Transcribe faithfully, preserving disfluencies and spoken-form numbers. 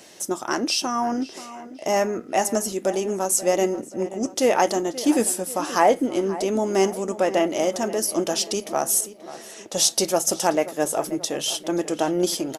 jetzt noch anschauen. Ähm, erstmal sich überlegen, was wäre denn eine gute Alternative für Verhalten in dem Moment, wo du bei deinen Eltern bist und da steht was. Da steht was total Leckeres auf dem Tisch, damit du dann nicht hingehst.